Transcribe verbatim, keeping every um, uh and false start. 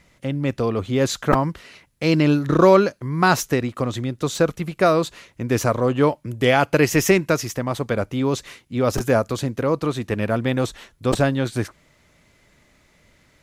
en metodología Scrum en el rol máster y conocimientos certificados en desarrollo de A trescientos sesenta, sistemas operativos y bases de datos, entre otros, y tener al menos dos años de